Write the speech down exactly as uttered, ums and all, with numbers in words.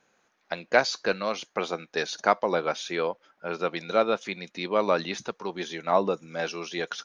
En cas que no es presentés cap al·legació, esdevindrà definitiva la llista provisional d'admesos i exclosos.